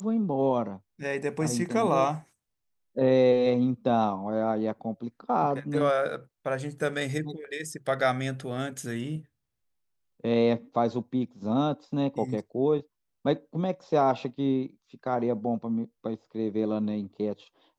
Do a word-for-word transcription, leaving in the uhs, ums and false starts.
vou embora. É, e depois Aí, fica entendeu? lá, É, então, é- aí é complicado, entendeu? né? Para a gente também recolher esse pagamento antes aí. É, faz o Pix antes, né? Qualquer coisa. Mas como é que você acha que ficaria bom para escrever lá na enquete?